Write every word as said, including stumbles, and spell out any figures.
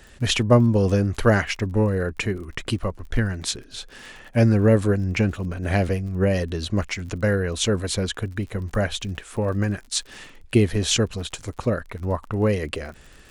Mister Bumble then thrashed a boy or two to keep up appearances, and the reverend gentleman, having read as much of the burial service as could be compressed into four minutes, gave his surplice to the clerk and walked away again.